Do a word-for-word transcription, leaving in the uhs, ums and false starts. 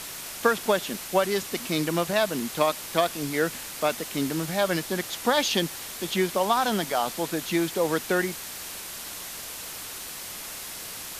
First question, what is the kingdom of heaven? Talk, talking here about the kingdom of heaven. It's an expression that's used a lot in the Gospels. It's used over thirty